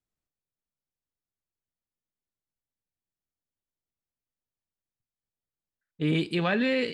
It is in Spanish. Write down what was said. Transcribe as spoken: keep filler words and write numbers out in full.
Eh, igual es,